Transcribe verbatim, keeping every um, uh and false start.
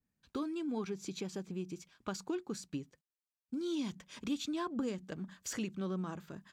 то он не может сейчас ответить, поскольку спит». «Нет, речь не об этом», — всхлипнула Марфа.